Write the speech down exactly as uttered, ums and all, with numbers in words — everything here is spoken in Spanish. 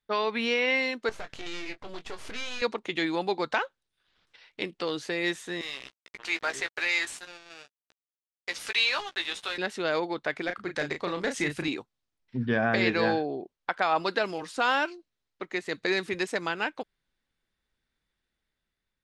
Todo bien, pues aquí con mucho frío porque yo vivo en Bogotá, entonces eh, el clima siempre es, mm, es frío. Donde Yo estoy en la ciudad de Bogotá, que es la capital de Colombia, sí es frío, Ya, ya, ya. pero acabamos de almorzar porque siempre en fin de semana